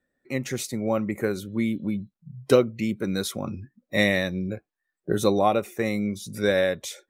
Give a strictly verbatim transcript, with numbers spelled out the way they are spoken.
interesting one because we we dug deep in this one, and there's a lot of things that